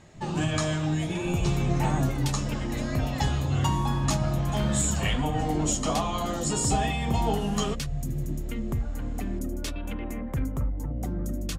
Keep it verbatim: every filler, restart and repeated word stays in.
Same old stars, the same old moon.